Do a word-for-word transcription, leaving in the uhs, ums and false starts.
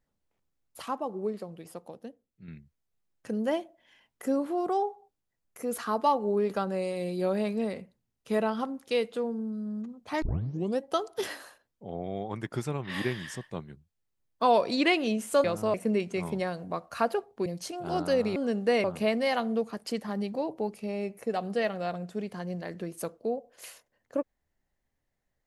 사 박 오 일 정도 있었거든? 음. 근데 그 후로 그 사 박 오 일간의 여행을 걔랑 함께 좀 탈, 원했던? 어, 근데 그 사람은 일행이 있었다며. 어, 일행이 있어서 근데 이제 어, 그냥 막 가족, 뭐 그냥 친구들이 아, 있는데 어, 걔네랑도 같이 다니고 뭐 걔 그 남자애랑 나랑 둘이 다닌 날도 있었고